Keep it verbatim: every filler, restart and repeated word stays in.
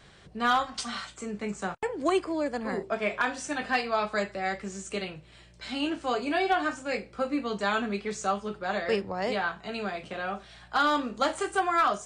No, didn't think so. I'm way cooler than her. Ooh, okay, I'm just gonna cut you off right there because it's getting painful. You know you don't have to like put people down to make yourself look better. Wait, what? Yeah, anyway, kiddo. Um, let's sit somewhere else.